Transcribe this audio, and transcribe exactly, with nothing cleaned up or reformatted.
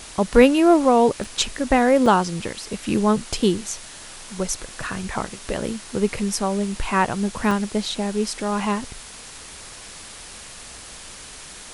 I'll bring you a roll of chickerberry lozenges if you won't tease," whispered kind-hearted Billy, with a consoling pat on the crown of the shabby straw hat.